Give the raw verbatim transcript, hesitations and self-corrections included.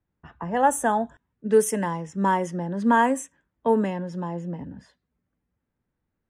a relação dos sinais mais, menos, mais ou menos, mais, menos.